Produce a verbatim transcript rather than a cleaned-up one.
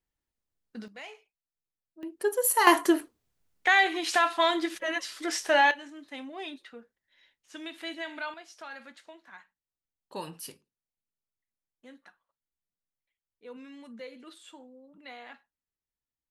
Tudo bem? Oi, tudo certo. Cara, a gente tava falando de férias frustradas, não tem muito. Isso me fez lembrar uma história, eu vou te contar. Conte. Então, eu me mudei do sul, né?